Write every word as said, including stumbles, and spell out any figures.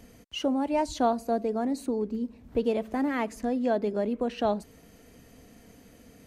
شماری از شاهزادگان سعودی به گرفتن عکس‌های یادگاری با شاه